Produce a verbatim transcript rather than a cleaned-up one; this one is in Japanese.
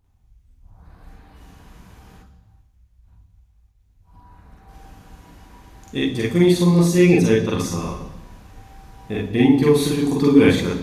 え、逆にそんな制限されたらさ、え、勉強することぐらいしか